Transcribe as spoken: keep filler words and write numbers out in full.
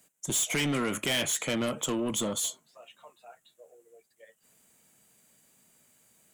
The streamer of gas came out towards us.